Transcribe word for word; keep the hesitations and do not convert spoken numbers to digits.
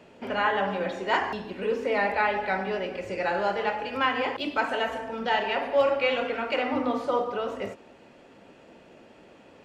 Entrar a la universidad y Ryu se haga el cambio de que se gradúa de la primaria y pasa a la secundaria, porque lo que no queremos nosotros es